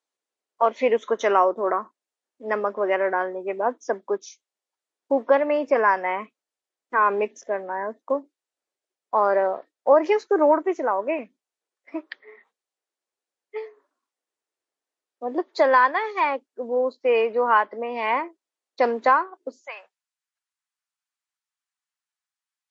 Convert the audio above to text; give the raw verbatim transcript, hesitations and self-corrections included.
और फिर उसको चलाओ थोड़ा, नमक वगैरह डालने के बाद सब कुछ कुकर में ही चलाना है। हाँ, मिक्स करना है उसको। और और क्या उसको रोड पे चलाओगे? मतलब चलाना है वो उससे, जो हाथ में है चमचा, उससे।